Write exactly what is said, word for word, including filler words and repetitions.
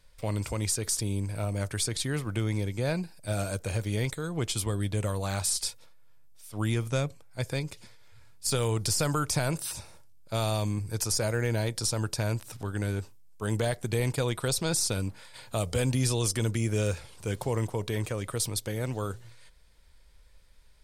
One in twenty sixteen. Um, after six years, we're doing it again uh, at the Heavy Anchor, which is where we did our last three of them, I think. So December tenth, um, it's a Saturday night, December tenth. We're going to bring back the Dan Kelly Christmas, and uh, Ben Diesel is going to be the, the quote-unquote Dan Kelly Christmas band. We're